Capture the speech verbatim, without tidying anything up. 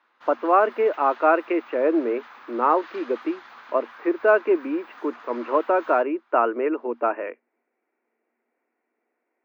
पतवार के आकार के चयन में नाव की गति और स्थिरता के बीच कुछ समझौताकारी तालमेल होता है।